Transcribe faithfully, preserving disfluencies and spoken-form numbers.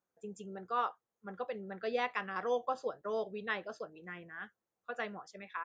จริงๆมันก็มันก็เป็นมันก็แยกกันนะโรคก็ส่วนโรควินัยก็ส่วนวินัยนะเข้าใจหมอใช่ไหมคะ